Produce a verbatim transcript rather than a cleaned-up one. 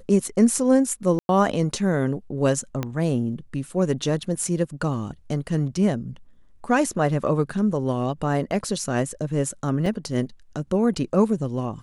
its insolence, the law in turn was arraigned before the judgment seat of God and condemned. Christ might have overcome the law by an exercise of his omnipotent authority over the law.